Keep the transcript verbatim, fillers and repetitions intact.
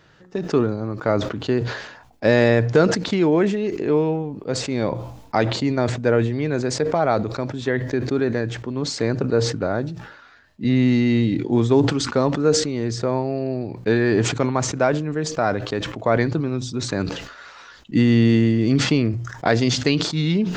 arquitetura, né, no caso, porque é, tanto que hoje eu, assim, ó, aqui na Federal de Minas é separado. O campus de arquitetura ele é tipo no centro da cidade e os outros campos, assim, eles são, ele fica numa cidade universitária que é tipo quarenta minutos do centro. E, enfim, a gente tem que ir